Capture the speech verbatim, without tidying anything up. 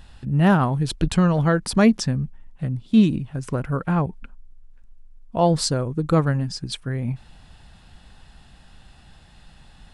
Now his paternal heart smites him, and he has let her out. Also, the governess is free.